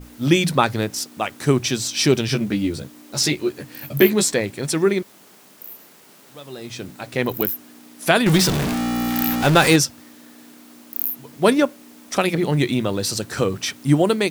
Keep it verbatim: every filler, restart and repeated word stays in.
lead magnets that coaches should and shouldn't be using. I see a big mistake, and it's a really revelation I came up with fairly recently, and that is when you're trying to get people on your email list as a coach, you want to make